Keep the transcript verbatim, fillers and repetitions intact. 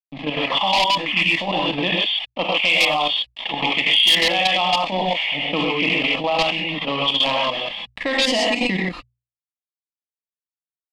the call to people in the midst of chaos, so we can share that gospel, and so we can be a blessing to those around us. Curtis, I think you're